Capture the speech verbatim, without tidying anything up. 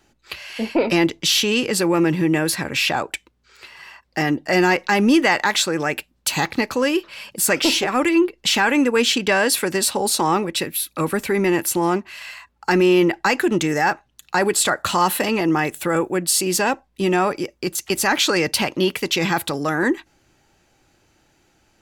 And she is a woman who knows how to shout. And and I, I mean that actually like technically. It's like shouting, shouting the way she does for this whole song, which is over three minutes long. I mean, I couldn't do that. I would start coughing and my throat would seize up. You know, it's it's actually a technique that you have to learn.